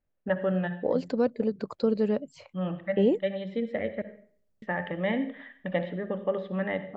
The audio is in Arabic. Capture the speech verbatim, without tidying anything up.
احنا كنا وقلت برضو للدكتور دلوقتي. مم. كان ايه؟ كان ياسين ساعتها تسعة كمان، ما كانش بياكل خالص، ومنع